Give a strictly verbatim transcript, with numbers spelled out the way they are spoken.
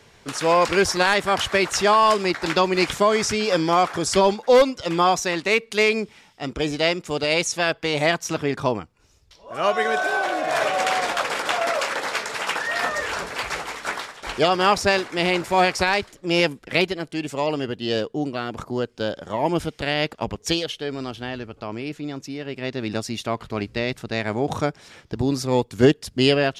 Und zwar Brüssel einfach Spezial mit dem Dominik Feusi, dem Markus Somm und dem Marcel Dettling, dem Präsident der S V P. Herzlich willkommen. Ja, Marcel, wir haben vorher gesagt, wir reden natürlich vor allem über die unglaublich guten Rahmenverträge, aber zuerst müssen wir noch schnell über die Armeefinanzierung reden, weil das ist die Aktualität von dieser Woche. Der Bundesrat will die